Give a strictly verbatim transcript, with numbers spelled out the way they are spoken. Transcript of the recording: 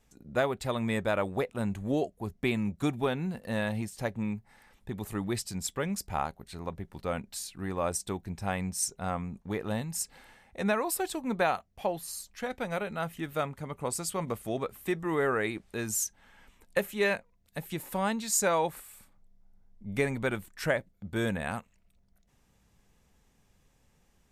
They were telling me about a wetland walk with Ben Goodwin. Uh, he's taking people through Western Springs Park, which a lot of people don't realise still contains um, wetlands. And they're also talking about pulse trapping. I don't know if you've um, come across this one before, but February is if you if you find yourself getting a bit of trap burnout,